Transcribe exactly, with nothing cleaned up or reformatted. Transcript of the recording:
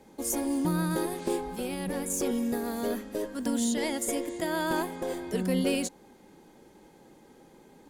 С ума, вера сильна, в душе всегда, только лишь